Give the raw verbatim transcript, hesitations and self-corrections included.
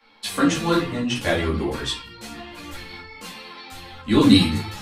French wood hinged patio doors. You'll need